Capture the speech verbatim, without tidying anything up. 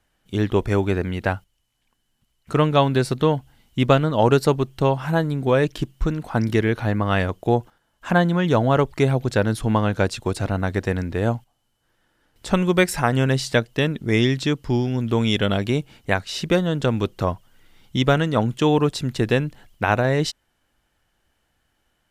일도 배우게 됩니다. 그런 가운데서도 이반은 어려서부터 하나님과의 깊은 관계를 갈망하였고 하나님을 영화롭게 하고자 하는 소망을 가지고 자라나게 되는데요. 천구백사 년에 시작된 웨일즈 부흥운동이 일어나기 약 십여 년 전부터 이반은 영적으로 침체된 나라의